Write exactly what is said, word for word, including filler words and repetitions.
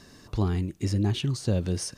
Helpline is a national service